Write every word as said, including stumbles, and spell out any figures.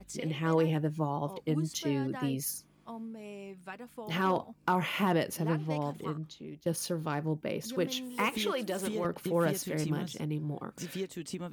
and how we have evolved into these, how our habits have evolved into just survival based, which actually doesn't work for us very much anymore.